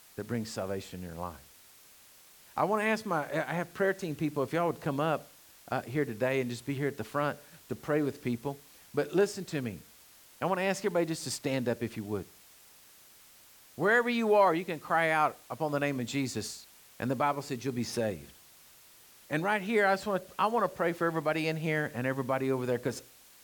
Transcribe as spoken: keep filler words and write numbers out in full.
that brings salvation in your life. I want to ask my, I have prayer team people, if y'all would come up uh, here today and just be here at the front to pray with people. But listen to me. I want to ask everybody just to stand up if you would. Wherever you are, you can cry out upon the name of Jesus, and the Bible said you'll be saved. And right here, I just want to, I want to pray for everybody in here and everybody over there, because